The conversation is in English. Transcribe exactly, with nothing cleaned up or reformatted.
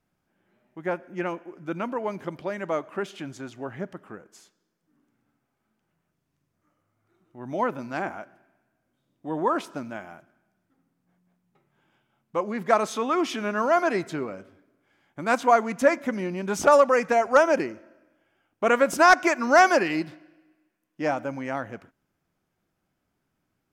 We got, you know, the number one complaint about Christians is we're hypocrites. We're more than that. We're worse than that. But we've got a solution and a remedy to it. And that's why we take communion, to celebrate that remedy. But if it's not getting remedied, yeah, then we are hypocrites.